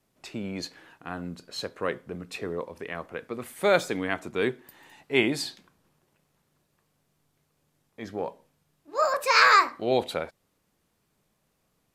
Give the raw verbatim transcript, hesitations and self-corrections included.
tease and separate the material of the outlet. But the first thing we have to do is, is what? Water! Water.